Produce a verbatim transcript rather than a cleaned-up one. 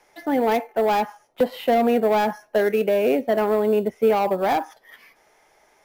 personally like the last, just show me the last thirty days. I don't really need to see all the rest.